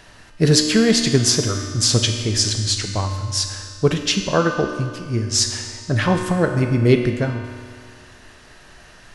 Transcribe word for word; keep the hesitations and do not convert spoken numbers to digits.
It is curious to consider, in such a case as Mister Boffin's, what a cheap article ink is, and how far it may be made to go.